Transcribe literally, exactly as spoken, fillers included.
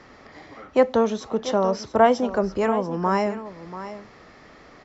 я тоже скучала с праздником первого мая